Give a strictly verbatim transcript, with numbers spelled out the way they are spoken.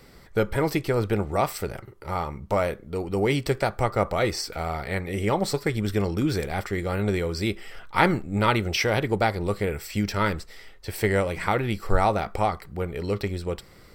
The penalty kill has been rough for them, um, but the the way he took that puck up ice, uh, and he almost looked like he was going to lose it after he got into the O Z. I'm not even sure. I had to go back and look at it a few times to figure out, like, how did he corral that puck when it looked like he was about to